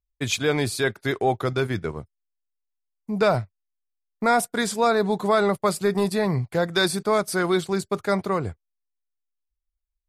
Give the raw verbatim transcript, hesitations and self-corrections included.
Ты члены секты Ока Давидова?» «Да. Нас прислали буквально в последний день, когда ситуация вышла из-под контроля».